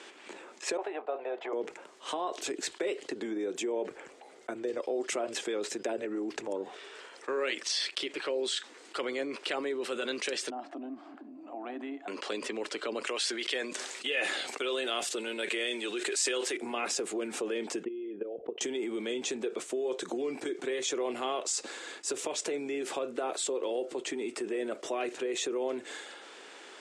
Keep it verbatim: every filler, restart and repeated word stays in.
Celtic have done their job, Hearts expect to do their job, and then it all transfers to Danny Rule tomorrow. Right, keep the calls coming in. Cammy, we've had an interesting afternoon already and plenty more to come across the weekend. Yeah, brilliant afternoon again. You look at Celtic, massive win for them today. The opportunity, we mentioned it before, to go and put pressure on Hearts. It's the first time they've had that sort of opportunity to then apply pressure on.